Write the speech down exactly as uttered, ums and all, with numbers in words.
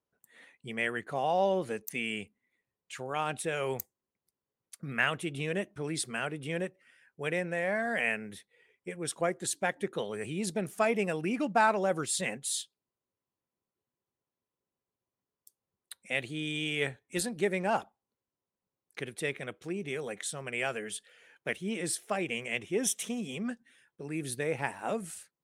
You may recall that the Toronto mounted unit, police mounted unit, went in there, and it was quite the spectacle. He's been fighting a legal battle ever since. And he isn't giving up. Could have taken a plea deal like so many others, but he is fighting, and his team believes they have